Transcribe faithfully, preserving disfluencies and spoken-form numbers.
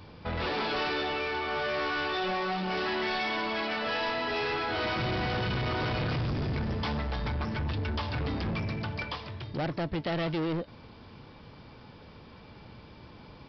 Warta Berita Radio